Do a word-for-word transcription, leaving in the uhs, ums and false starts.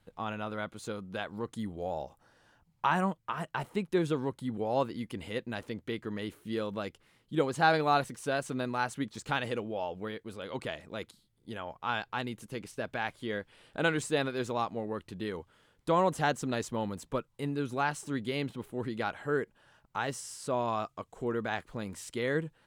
on another episode, that rookie wall. I don't. I, I think there's a rookie wall that you can hit, and I think Baker Mayfield, like, you know, was having a lot of success, and then last week just kind of hit a wall where it was like, okay, like, you know, I, I need to take a step back here and understand that there's a lot more work to do. Darnold's had some nice moments, but in those last three games before he got hurt, I saw a quarterback playing scared.